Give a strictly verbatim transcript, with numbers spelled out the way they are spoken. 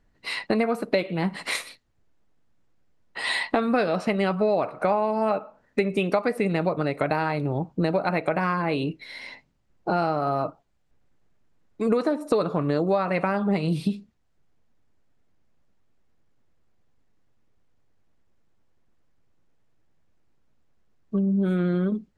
นั่นเรียกว่าสเต็กนะแฮมเบอร์เกอร์ใช้เนื้อบดก็จริงๆก็ไปซื้อเนื้อบดมาเลยก็ได้เนอะเนื้อบดอะไรก็ได้เอ่อรู้จักส่วนของเนื้อวัวอะไรบ้างไหมอือหือ